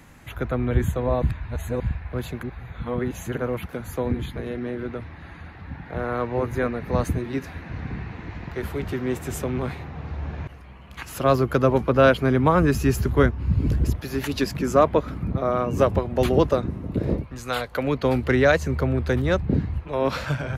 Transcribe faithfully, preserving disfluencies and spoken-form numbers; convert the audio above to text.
Дорожка там нарисовал, очень дорожка солнечная, я имею в виду. Обалденно, классный вид. Кайфуйте вместе со мной. Сразу, когда попадаешь на лиман, здесь есть такой специфический запах, запах болота. Не знаю, кому-то он приятен, кому-то нет, но